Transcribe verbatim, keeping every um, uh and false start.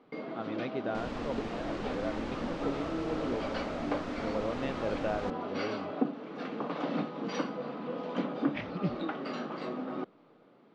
A mí me quitan comida, pero a mí me quitan comida y me vuelvo loco. Me vuelvo neandertal, güey.